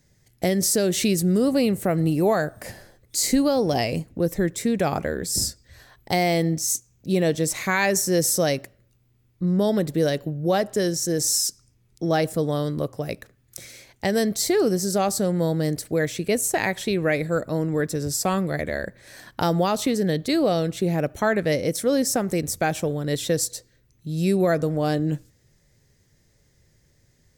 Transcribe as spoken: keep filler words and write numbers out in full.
And so she's moving from New York to L A with her two daughters and, you know, just has this like moment to be like, what does this life alone look like? And then two, this is also a moment where she gets to actually write her own words as a songwriter. Um, while she was in a duo and she had a part of it, it's really something special when it's just you are the one